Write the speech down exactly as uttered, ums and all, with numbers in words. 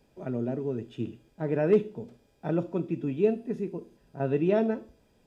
a lo largo de Chile. Agradezco a los constituyentes y Adriana